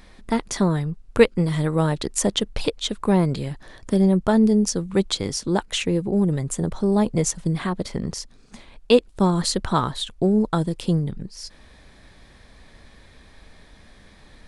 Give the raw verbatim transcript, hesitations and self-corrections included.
That time, Britain had arrived at such a pitch of grandeur that an abundance of riches, luxury of ornaments, and a politeness of inhabitants, it far surpassed all other kingdoms.